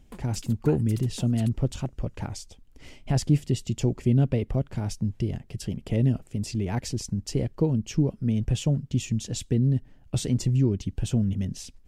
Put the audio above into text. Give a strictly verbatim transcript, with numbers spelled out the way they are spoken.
podcasten Gå med det, som er en portrætpodcast. Her skiftes de to kvinder bag podcasten, det er Katrine Kanne og Finsile Axelsen, til at gå en tur med en person, de synes er spændende, og så interviewer de personen imens.